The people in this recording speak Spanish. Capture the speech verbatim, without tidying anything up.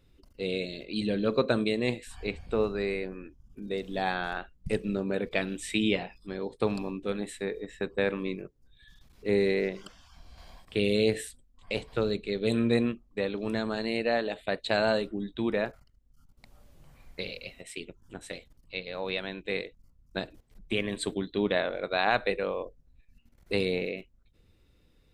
Eh, y lo loco también es esto de, de la etnomercancía, me gusta un montón ese, ese término, eh, que es esto de que venden de alguna manera la fachada de cultura, eh, es decir, no sé, eh, obviamente eh, tienen su cultura, ¿verdad? Pero... eh,